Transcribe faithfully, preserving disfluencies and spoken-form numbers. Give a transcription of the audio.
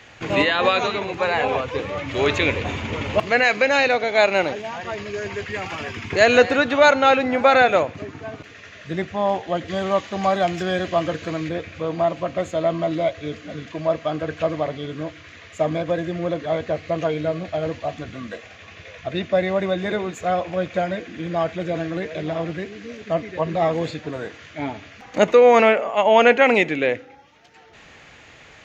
സിയാബാഗൊക്കെ മുപ്പത് ചോദിച്ചിങ്ങോട്ട് ഇവനെ ഇവനായാലൊക്കെ കാരനാണ്. എല്ലാത്തിലും ഇജ്ജ് പറഞ്ഞാലും ഇഞ്ഞും പറയാലോ. ഇതിലിപ്പോൾ വൈജ്ഞാനിക ഡോക്ടർമാർ രണ്ടുപേര് പങ്കെടുക്കുന്നുണ്ട്. ബഹുമാനപ്പെട്ട സ്ഥലം എം എൽ എ അനിൽകുമാർ പങ്കെടുക്കാതെ പറഞ്ഞിരുന്നു. സമയപരിധി മൂലം അയാൾക്ക് എത്താൻ കഴിയില്ലെന്നും അയാൾ പറഞ്ഞിട്ടുണ്ട്. അപ്പോൾ ഈ പരിപാടി വലിയൊരു ഉത്സാഹമായിട്ടാണ് ഈ നാട്ടിലെ ജനങ്ങൾ എല്ലാവരും ഇത് കൊണ്ട് ആഘോഷിക്കുന്നത്. ഓനോ ഓനറ്റാണ് കേട്ടില്ലേ?